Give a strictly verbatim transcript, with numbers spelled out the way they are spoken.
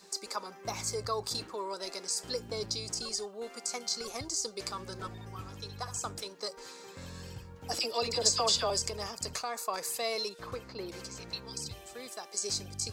to become a better goalkeeper, or are they going to split their duties, or will potentially Henderson become the number one? I think that's something that I think Ole Gunnar Solskjaer is going to have to clarify fairly quickly, because if he wants to improve that position, particularly